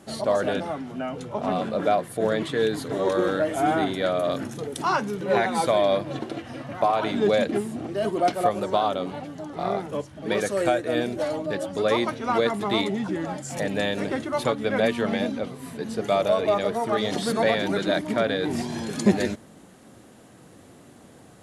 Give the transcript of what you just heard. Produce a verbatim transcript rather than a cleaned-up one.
started um, about four inches, or the uh, hacksaw body width from the bottom. Uh, made a cut in its blade width deep, and then took the measurement of, it's about a you know three inch span that that cut is, and then